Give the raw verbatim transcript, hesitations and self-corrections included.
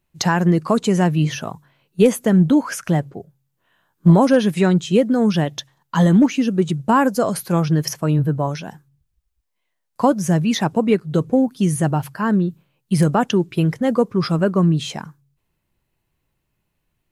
Czarny kocie Zawiszo, jestem duch sklepu. Możesz wziąć jedną rzecz, ale musisz być bardzo ostrożny w swoim wyborze. Kot Zawisza pobiegł do półki z zabawkami i zobaczył pięknego pluszowego misia.